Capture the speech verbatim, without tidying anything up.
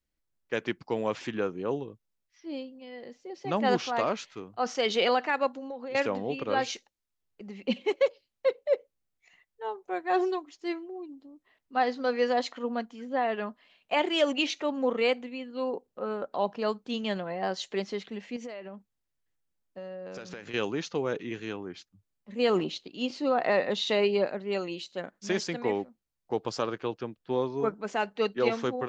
Que é tipo com a filha dele? Sim, eu sei que Não estás a falar. gostaste? Ou seja, ele acaba por morrer Isto é um devido às. ultraje. devi- Não, por acaso não gostei muito. Mais uma vez acho que romantizaram. É realista ele morrer devido eh, ao que ele tinha, não é? Às experiências que lhe fizeram. Disseste é realista ou é irrealista? Realista. Isso eh, achei realista. Sim, Mas sim, também com, o- foi- com o passar daquele tempo com todo, o passar de todo ele foi tempo.